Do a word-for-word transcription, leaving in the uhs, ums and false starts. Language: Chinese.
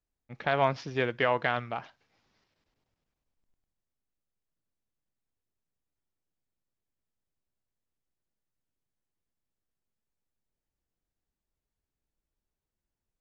开放世界的标杆吧。